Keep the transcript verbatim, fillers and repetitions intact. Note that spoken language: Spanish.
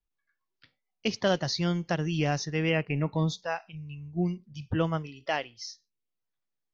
Esta datación tardía se debe a que no consta en ningún "diploma militaris".